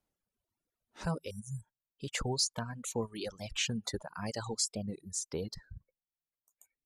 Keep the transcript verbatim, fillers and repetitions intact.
However, he chose stand for re-election to the Idaho Senate instead.